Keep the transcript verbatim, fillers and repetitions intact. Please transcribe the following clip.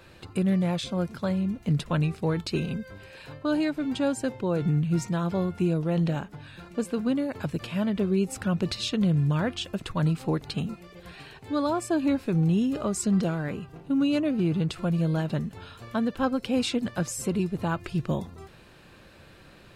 international acclaim in twenty fourteen. We'll hear from Joseph Boyden, whose novel The Orenda was the winner of the Canada Reads competition in March of twenty fourteen. We'll also hear from Nii Osundari, whom we interviewed in twenty eleven on the publication of City Without People.